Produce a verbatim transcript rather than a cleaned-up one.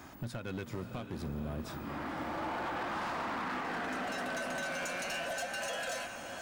Let's had a litter of puppies in the night.